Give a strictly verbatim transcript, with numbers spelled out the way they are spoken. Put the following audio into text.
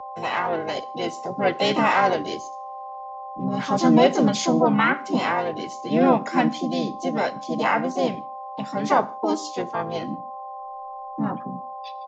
analyst 或者 data analyst， 嗯，好像没怎么说过 marketing analyst， 因为我看 T D 基本 T D R B C 也很少 post 这方面。嗯